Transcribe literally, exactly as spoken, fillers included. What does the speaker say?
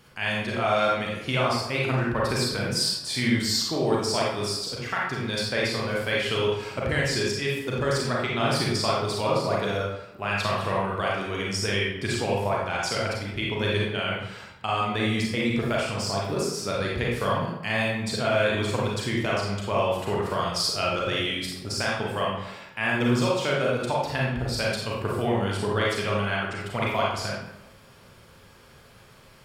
And um, he asked eight hundred participants to score the cyclist's attractiveness based on their facial appearances. If the person recognized who the cyclist was, like a Lance Armstrong or Bradley Wiggins, they disqualified that, so it had to be people they didn't know. Um, they used eighty professional cyclists that they picked from, and uh, it was from the two thousand twelve Tour de France uh, that they used the sample from. And the results showed that the top ten percent of performers were rated on an average of twenty-five percent